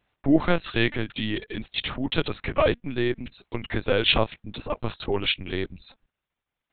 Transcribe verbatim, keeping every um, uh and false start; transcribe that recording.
Buches regelt die Institute des geweihten Lebens und Gesellschaften des apostolischen Lebens.